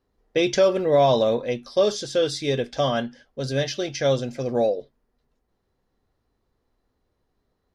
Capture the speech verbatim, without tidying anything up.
Beethoven-Rollo, a close associate of Tan, was eventually chosen for the role.